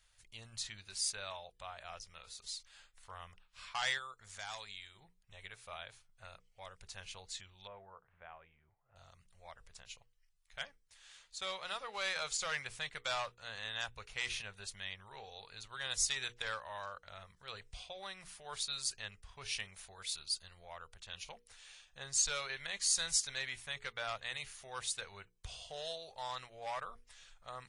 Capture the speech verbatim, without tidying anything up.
into the cell by osmosis from higher value, negative five, uh, water potential to lower value um, water potential. Okay? So another way of starting to think about an application of this main rule is we're going to see that there are um, really pulling forces and pushing forces in water potential. And so it makes sense to maybe think about any force that would pull on water um,